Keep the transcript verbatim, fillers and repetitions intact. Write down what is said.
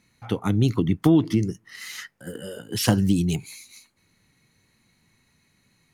amico di Putin, eh, Salvini.